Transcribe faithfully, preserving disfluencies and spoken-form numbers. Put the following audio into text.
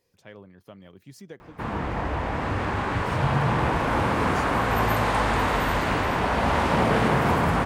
title and your thumbnail. If you see that click.